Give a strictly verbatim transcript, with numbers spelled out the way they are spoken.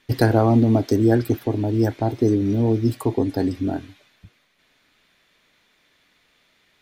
Está grabando material que formaría parte de un nuevo disco con Talismán.